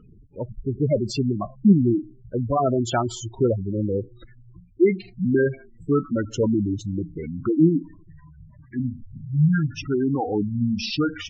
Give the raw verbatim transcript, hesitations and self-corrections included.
of det her det til mig en bare den chance så kunne jeg have den med ikke med Fred McTominay som med den gå ud en ny træner og en ny seks